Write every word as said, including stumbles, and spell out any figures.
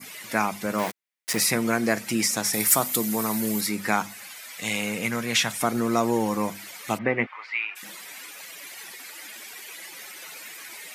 però se sei un grande artista, se hai fatto buona musica e, e non riesci a farne un lavoro, va bene così.